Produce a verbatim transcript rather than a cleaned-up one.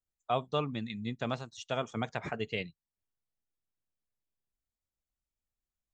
افضل من ان انت مثلا تشتغل في مكتب حد تاني.